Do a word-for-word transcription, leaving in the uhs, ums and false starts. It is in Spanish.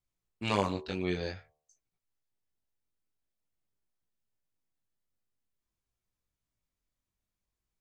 No, no tengo idea.